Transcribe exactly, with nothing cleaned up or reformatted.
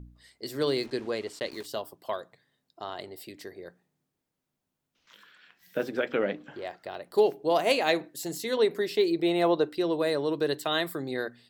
is really a good way to set yourself apart uh, in the future here. That's exactly right. Yeah, got it. Cool. Well, hey, I sincerely appreciate you being able to peel away a little bit of time from your